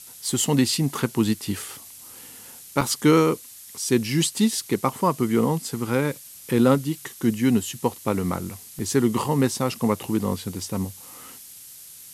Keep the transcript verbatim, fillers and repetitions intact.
ce sont des signes très positifs. Parce que cette justice, qui est parfois un peu violente, c'est vrai, elle indique que Dieu ne supporte pas le mal. Et c'est le grand message qu'on va trouver dans l'Ancien Testament.